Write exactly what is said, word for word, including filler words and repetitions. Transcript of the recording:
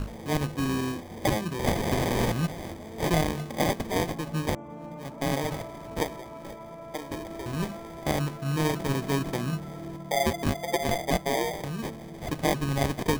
one of the standard and motorization because the United States